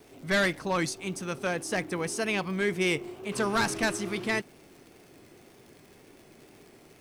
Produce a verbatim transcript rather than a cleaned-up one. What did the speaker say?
very close into the third sector. We're setting up a move here into Raskatz if we can.